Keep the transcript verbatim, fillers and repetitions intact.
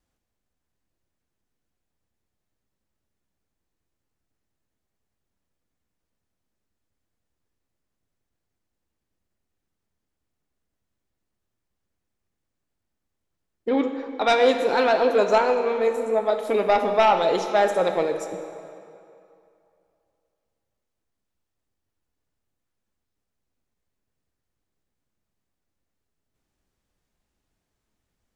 Ja gut, aber wenn jetzt ein Anwalt anruft, dann sagen Sie mir wenigstens noch, was für eine Waffe war, weil ich weiß da davon nichts.